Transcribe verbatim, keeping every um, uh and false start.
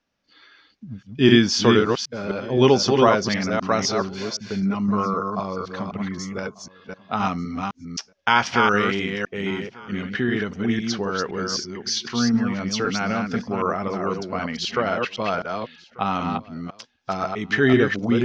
It is sort of uh, a little surprising and impressive the number of companies that, um, after a, a you know period of weeks where it was extremely uncertain, I don't think we're out of the woods by any stretch, but um, uh, a period of weeks